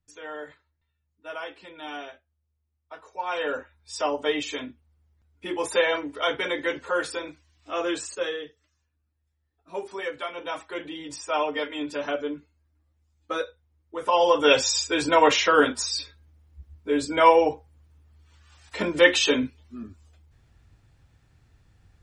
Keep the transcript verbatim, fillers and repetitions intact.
there that I can uh, acquire salvation. People say I'm, I've been a good person. Others say, hopefully I've done enough good deeds that'll get me into heaven. But with all of this, there's no assurance. There's no conviction. Mm.